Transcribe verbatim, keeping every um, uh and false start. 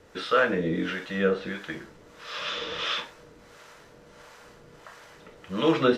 Писания и жития святых. Нужно